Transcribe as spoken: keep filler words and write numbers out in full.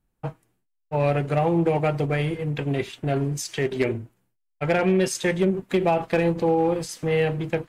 और ग्राउंड होगा Dubai international stadium. अगर हम स्टेडियम की बात करें तो इसमें अभी तक